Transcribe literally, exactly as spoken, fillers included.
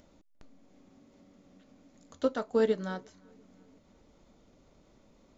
кто такой ренат